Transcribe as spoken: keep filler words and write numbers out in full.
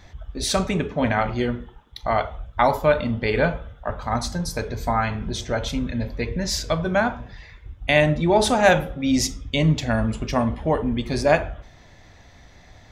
Something to point out here, uh, alpha and beta are constants that define the stretching and the thickness of the map. And you also have these in terms, which are important because that